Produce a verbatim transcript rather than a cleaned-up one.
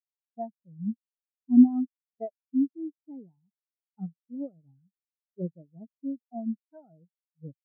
Sessions announced that Cesar Sayas of Florida was arrested and charged with